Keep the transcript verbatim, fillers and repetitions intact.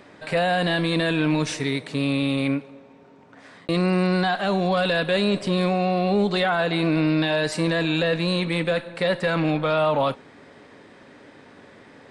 كان من المشركين إن أول بيت وضع للناس للذي ببكة مبارك